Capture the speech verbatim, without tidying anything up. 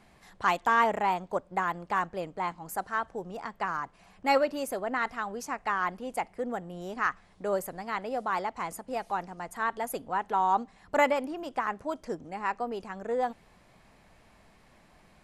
ภายใต้แรงกดดันการเปลี่ยนแปลงของสภาพภูมิอากาศในเวทีเสวนาทางวิชาการที่จัดขึ้นวันนี้ค่ะโดยสำนักงานนโยบายและแผนทรัพยากรธรรมชาติและสิ่งแวดล้อมประเด็นที่มีการพูดถึงนะคะก็มีทั้งเรื่อง